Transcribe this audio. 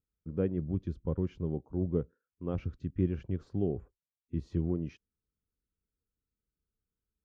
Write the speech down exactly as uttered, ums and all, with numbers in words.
когда-нибудь из порочного круга наших теперешних слов, из всего ничего.